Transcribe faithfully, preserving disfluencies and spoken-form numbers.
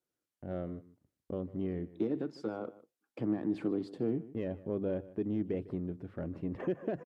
Um, well, new. Yeah, that's uh, come out in this release too. Yeah, well, the the new back end of the front end.